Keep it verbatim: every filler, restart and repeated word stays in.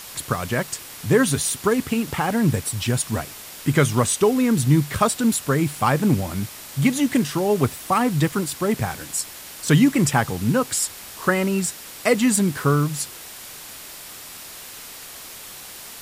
project, there's a spray paint pattern that's just right. Because Rust-Oleum's new Custom Spray five in one gives you control with five different spray patterns, so you can tackle nooks, crannies, edges, and curves